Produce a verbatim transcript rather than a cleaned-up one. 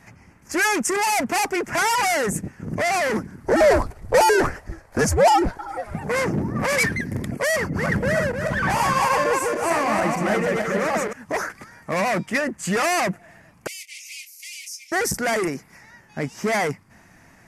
Three, two, one, puppy powers! Oh, oh, oh! This one! Oh, he's made it across. Oh, good job! This lady. Okay.